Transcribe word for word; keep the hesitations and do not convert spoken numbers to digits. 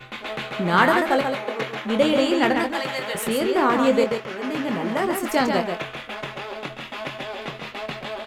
நாடக கலை இடையிடையே நடன கலைஞர்கள் சேர்ந்து ஆடியது குழந்தைங்க நல்லா ரசிச்சாங்க.